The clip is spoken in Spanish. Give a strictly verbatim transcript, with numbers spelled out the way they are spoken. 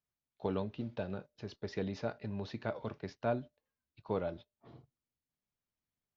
Colón Quintana se especializa en música orquestal y coral.